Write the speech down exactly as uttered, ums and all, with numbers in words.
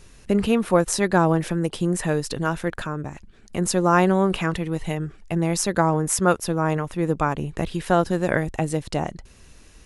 Then came forth Sir Gawain from the king's host and offered combat, and Sir Lionel encountered with him, and there Sir Gawain smote Sir Lionel through the body, that he fell to the earth as if dead.